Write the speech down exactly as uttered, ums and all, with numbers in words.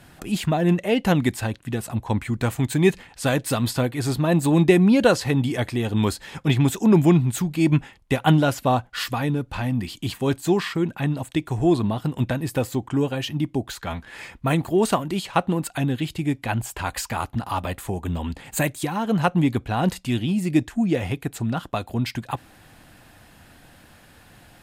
ich meinen Eltern gezeigt, wie das am Computer funktioniert. Seit Samstag ist es mein Sohn, der mir das Handy erklären muss. Und ich muss unumwunden zugeben, der Anlass war schweinepeinlich. Ich wollte so schön einen auf dicke Hose machen und dann ist das so glorreich in die Buchs gegangen. Mein Großer und ich hatten uns eine richtige Ganztagsgartenarbeit vorgenommen. Seit Jahren hatten wir geplant, die riesige Thuja-Hecke zum Nachbargrundstück ab